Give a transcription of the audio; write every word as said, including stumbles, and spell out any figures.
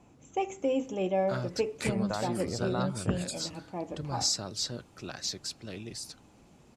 Six days later, the victim started donating in her private part. To my salsa classics playlist.